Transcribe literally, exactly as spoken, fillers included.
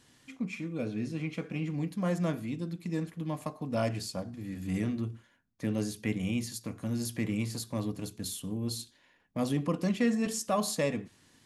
contigo, às vezes a gente aprende muito mais na vida do que dentro de uma faculdade, sabe? Vivendo, tendo as experiências, trocando as experiências com as outras pessoas. Mas o importante é exercitar o cérebro.